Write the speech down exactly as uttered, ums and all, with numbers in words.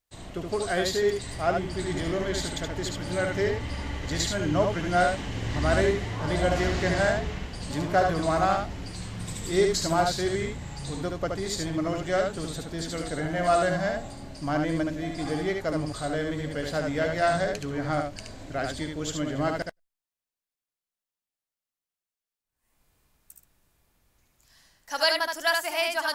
तो कुल ऐसे आज यूपी की जेलों में एक सौ छत्तीस प्रिजनर थे, जिसमें नौ प्रिजनर हमारे अलीगढ़ जेल के हैं, जिनका जुर्माना एक समाज सेवी उद्योगपति श्री मनोज गर्ग जो छत्तीसगढ़ के रहने वाले हैं, माननीय मंत्री के जरिए कल मुख्यालय में ही पैसा दिया गया है, जो यहाँ राजकीय कोष में जमा कर। खबर मथुरा से है, जहां